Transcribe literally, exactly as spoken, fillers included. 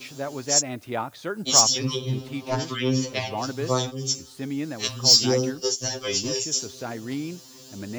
that was at Antioch, certain prophets and teachers, as Barnabas, and Simeon, that was called Niger, and Lucius of Cyrene, and Manasseh